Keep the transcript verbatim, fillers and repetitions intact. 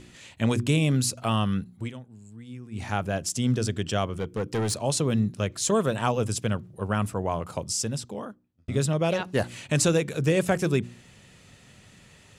And with games, um, we don't really have that. Steam does a good job of it, but there was also an like sort of an outlet that's been a, around for a while called Cinescore. You guys know about yeah. it? Yeah. And so they they effectively